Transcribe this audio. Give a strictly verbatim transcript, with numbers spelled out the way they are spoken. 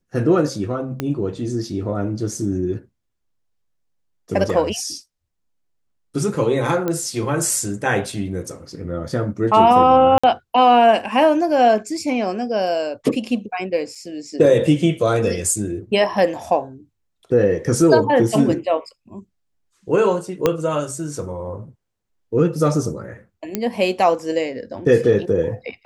很多人喜欢英国剧是喜欢就是怎么讲，他的口音。不是口音啊，他们喜欢时代剧那种，有没有？像 Bridgerton 哦，啊，呃，还有那个之前有那个 Peaky Blinders，是不是对，Peaky Blinder 也是，也很红？对。可是我不知道它的中文可是叫什么，我也忘记，我也不知道是什么，我也不知道是什么哎、欸反正就黑道之类的东对西，英国对对，黑